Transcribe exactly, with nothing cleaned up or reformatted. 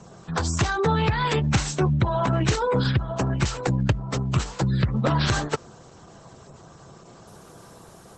Вся моя з тобою. Багато